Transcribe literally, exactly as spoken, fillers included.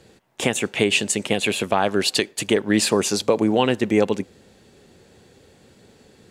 cancer patients and cancer survivors to, to get resources, but we wanted to be able to